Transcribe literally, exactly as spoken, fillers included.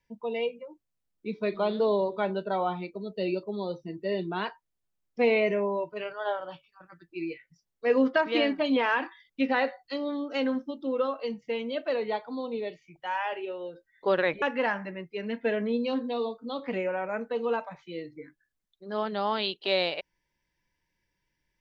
un colegio y fue Ujú. cuando, cuando trabajé, como te digo, como docente de math, pero, pero no, la verdad es que no repetiría eso. Me gusta sí Bien, enseñar, quizás en, un- en un futuro enseñe, pero ya como universitarios, correcto. más grande, ¿me entiendes? Pero niños no, no creo, la verdad no tengo la paciencia. No, no, y que